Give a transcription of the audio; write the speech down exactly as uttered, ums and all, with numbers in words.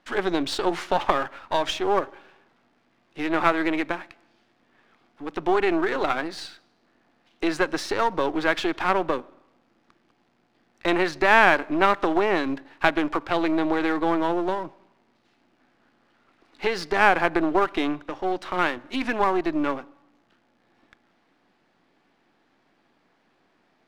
driven them so far offshore. He didn't know how they were going to get back. What the boy didn't realize is that the sailboat was actually a paddle boat. And his dad, not the wind, had been propelling them where they were going all along. His dad had been working the whole time, even while he didn't know it.